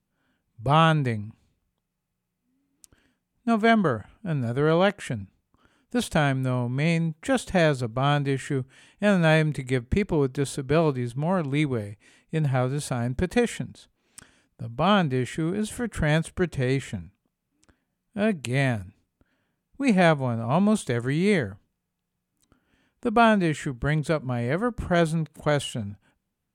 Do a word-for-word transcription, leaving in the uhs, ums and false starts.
Bonding. November, another election. This time, though, Maine just has a bond issue and an item to give people with disabilities more leeway in how to sign petitions. The bond issue is for transportation. Again, we have one almost every year. The bond issue brings up my ever-present question